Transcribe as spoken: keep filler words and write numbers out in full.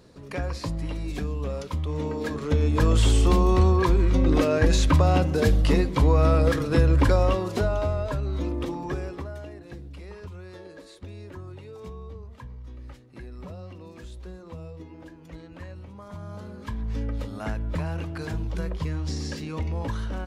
Castillo, la torre, yo soy la espada que guarda el caudal, tú el aire que respiro yo y la luz de la luna en el mar, la garganta que ansio mojar.